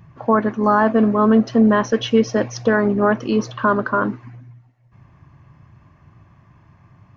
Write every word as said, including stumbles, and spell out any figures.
Recorded live in Wilmington, Massachusetts during Northeast Comic Con.